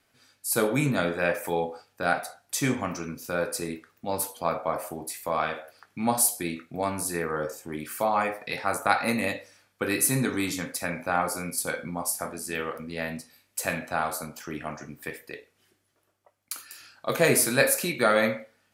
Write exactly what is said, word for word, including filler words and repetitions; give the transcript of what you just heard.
So we know therefore that two hundred thirty multiplied by forty-five must be one thousand thirty-five. It has that in it, but it's in the region of ten thousand, so it must have a zero at the end, ten thousand three hundred fifty. Okay, so let's keep going.